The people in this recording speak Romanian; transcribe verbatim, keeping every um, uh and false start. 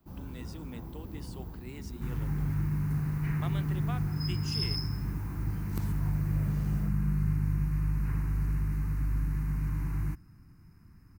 Dumnezeu metode să o creeze El înăuntru. M-am întrebat de ce